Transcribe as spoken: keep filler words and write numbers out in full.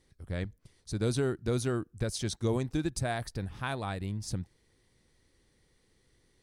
Okay? So those are, those are, that's just going through the text and highlighting some